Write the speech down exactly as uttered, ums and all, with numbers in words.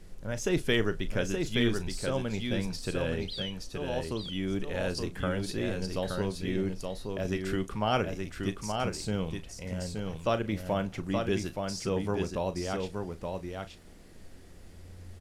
And I say favorite because it's used in so many things today. It's also viewed as a currency, and it's also viewed as a true commodity. As a true commodity consumed. And I thought it'd be fun to revisit silver with all the action.